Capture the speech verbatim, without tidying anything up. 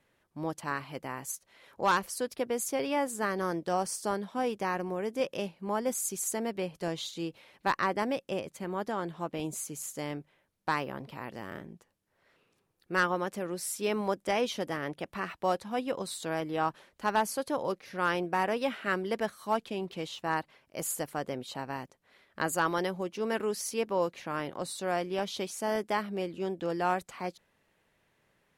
متعهد است. او افزود که بسیاری از زنان داستان‌هایی در مورد اهمال سیستم بهداشتی و عدم اعتماد آنها به این سیستم بیان کردند. مقامات روسیه مدعی شدند که پهپادهای استرالیا توسط اوکراین برای حمله به خاک این کشور استفاده می شود. از زمان هجوم روسیه به اوکراین، استرالیا ششصد و ده میلیون دلار تج...